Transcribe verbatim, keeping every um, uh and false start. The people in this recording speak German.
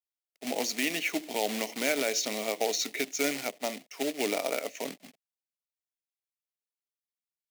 Um aus wenig Hubraum noch mehr Leistung herauszukitzeln, hat man Turbolader erfunden.